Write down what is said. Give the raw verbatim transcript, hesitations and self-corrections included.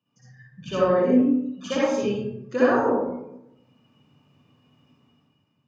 Jordan, Jesse, go!